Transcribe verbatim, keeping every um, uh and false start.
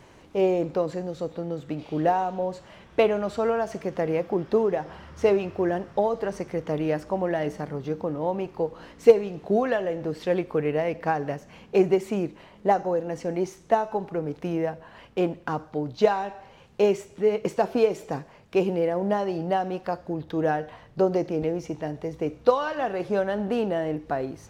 Eh, entonces nosotros nos vinculamos, pero no solo la Secretaría de Cultura, se vinculan otras secretarías como la de Desarrollo Económico, se vincula la industria licorera de Caldas, es decir, la gobernación está comprometida en apoyar este, esta fiesta que genera una dinámica cultural donde tiene visitantes de toda la región andina del país.